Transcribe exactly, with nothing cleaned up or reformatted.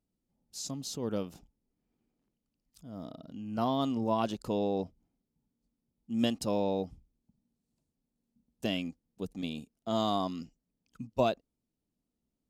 some sort of uh, non-logical mental thing with me. Um, but